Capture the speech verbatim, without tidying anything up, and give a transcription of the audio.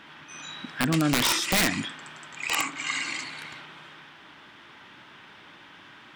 I don't understand.